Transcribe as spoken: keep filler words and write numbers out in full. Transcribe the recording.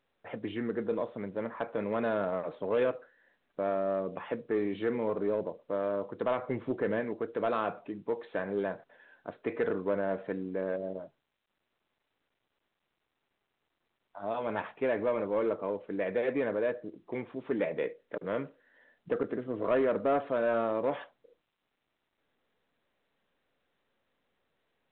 بحب الجيم جدا اصلا من زمان حتى من وانا صغير. فبحب الجيم والرياضه، فكنت بلعب كونغ فو كمان، وكنت بلعب كيك بوكس يعني. لا افتكر وانا في ال اه ما انا هحكي لك بقى، ما انا بقول لك اهو. في الاعدادي انا بدات كونغ فو في الاعدادي، تمام. ده كنت لسه صغير بقى، فانا رحت.